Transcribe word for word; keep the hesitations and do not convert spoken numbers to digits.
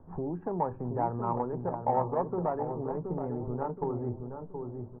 فروش ماشین در ممالک آزاد رو برای اونایی که نمیدونن توضیح